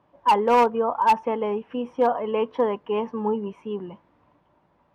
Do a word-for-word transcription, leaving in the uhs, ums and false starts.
al odio hacia el edificio el hecho de que es muy visible